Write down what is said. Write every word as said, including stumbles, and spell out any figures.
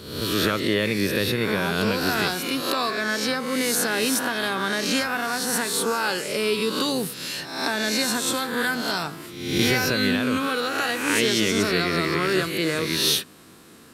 Ya ini distation kan TikTok, energia japonesa, Instagram, energia barra baixa sexual, YouTube, energia sexual quaranta. I el número de telèfon, si això s'agrada, no li em pilleu.